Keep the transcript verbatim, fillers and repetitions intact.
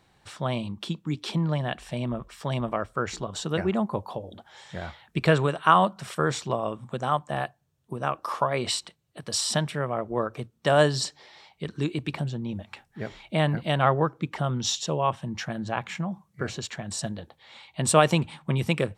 flame, keep rekindling that flame of, flame of our first love so that yeah. we don't go cold. Yeah. Because without the first love, without that, without Christ at the center of our work, it does, it it becomes anemic. Yep. And yep. and our work becomes so often transactional versus yep. transcendent. And so I think when you think of